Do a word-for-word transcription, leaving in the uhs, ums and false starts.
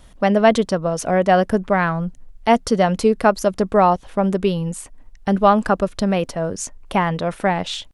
When the vegetables are a delicate brown, add to them two cups of the broth from the beans and one cup of tomatoes, canned or fresh.